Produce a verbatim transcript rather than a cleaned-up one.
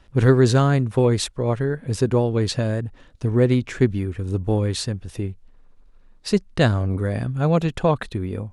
but her resigned voice brought her, as it always had, the ready tribute of the boy's sympathy. "Sit down, Graham. I want to talk to you."